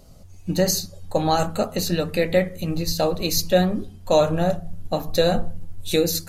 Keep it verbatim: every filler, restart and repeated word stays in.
This comarca is located in the southeastern corner of the Uesca.